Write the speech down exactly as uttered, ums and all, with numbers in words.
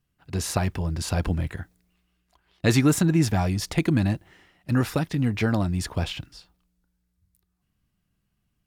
a disciple and disciple maker. As you listen to these values, take a minute and reflect in your journal on these questions.